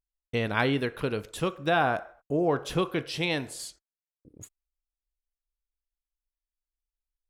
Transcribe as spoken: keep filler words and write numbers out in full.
And I either could have took that or took a chance